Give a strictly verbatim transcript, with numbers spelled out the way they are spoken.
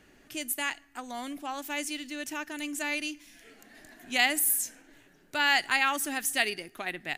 Kids, that alone qualifies you to do a talk on anxiety. Yes, but I also have studied it quite a bit.